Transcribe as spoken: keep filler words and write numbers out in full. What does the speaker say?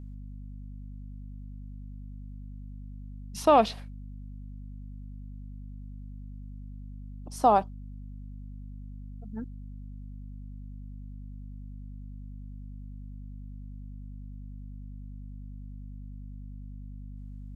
Sor. Sor. Hı hı.